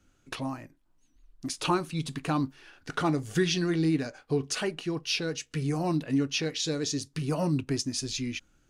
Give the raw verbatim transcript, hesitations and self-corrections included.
client. It's time for you to become the kind of visionary leader who'll take your church beyond and your church services beyond business as usual.